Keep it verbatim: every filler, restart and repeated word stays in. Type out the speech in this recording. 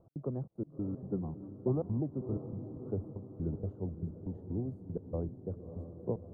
e-commerce de demain. On a une méthodologie très simple de marchandising chez nous, c'est d'avoir les experts sport